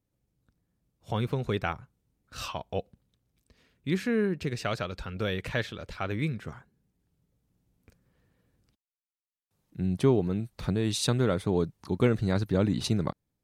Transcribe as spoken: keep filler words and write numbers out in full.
黄一峰回答：好。于是这个小小的团队开始了它的运转。嗯，就我们团队相对来说，我我个人评价是比较理性的吧。